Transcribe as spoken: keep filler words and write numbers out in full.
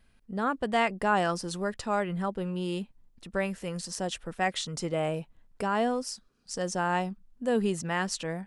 Not but that Giles has worked hard in helping me to bring things to such perfection today. Giles, says I, though he's master,